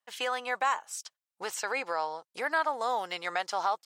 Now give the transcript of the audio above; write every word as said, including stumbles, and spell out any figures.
feeling your best. With Cerebral, you're not alone in your mental health